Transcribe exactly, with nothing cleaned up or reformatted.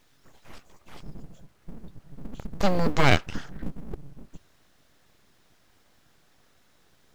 Ты мудак.